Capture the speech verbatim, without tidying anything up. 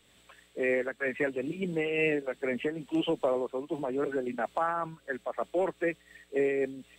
eh, la credencial del I N E, la credencial incluso para los adultos mayores del INAPAM, el pasaporte, eh,